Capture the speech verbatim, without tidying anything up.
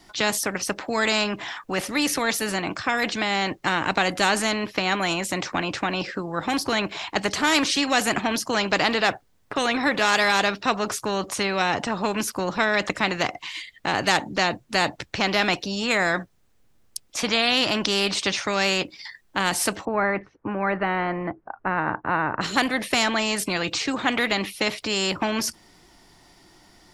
just sort of supporting with resources and encouragement uh, about a dozen families in twenty twenty who were homeschooling. At the time, she wasn't homeschooling, but ended up pulling her daughter out of public school to uh, to homeschool her at the kind of the, uh, that that that pandemic year. Today, Engage Detroit uh, supports more than uh, uh, one hundred families, nearly two hundred fifty homeschooling